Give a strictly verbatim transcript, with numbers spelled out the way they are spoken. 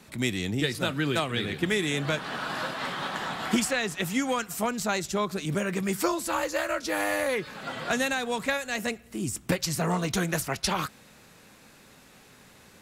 comedian. He's, yeah, he's not, not really not a really a comedian, but he says, if you want fun-size chocolate, you better give me full-size energy. And then I walk out and I think, these bitches are only doing this for chocolate.